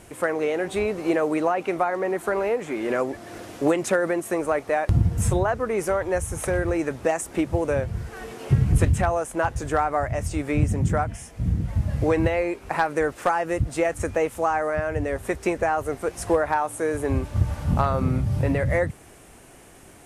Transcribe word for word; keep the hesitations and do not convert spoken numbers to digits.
Friendly energy, you know, we like environmentally friendly energy, you know, wind turbines, things like that. Celebrities aren't necessarily the best people to, to tell us not to drive our S U Vs and trucks. When they have their private jets that they fly around and their fifteen thousand foot square houses and, um, and their air